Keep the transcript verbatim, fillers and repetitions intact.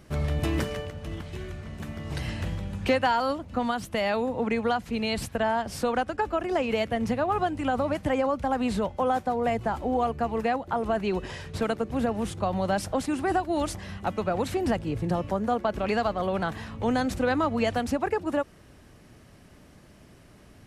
Què tal? Com esteu? Obriu la finestra. Sobretot que corri l'airet. Engegueu el ventilador, bé, traieu el televisor o la tauleta o el que vulgueu al badiu. Sobretot poseu-vos còmodes. O si us ve de gust, apropeu-vos fins aquí, fins al pont del Petroli de Badalona, on ens trobem avui. Atenció perquè podreu...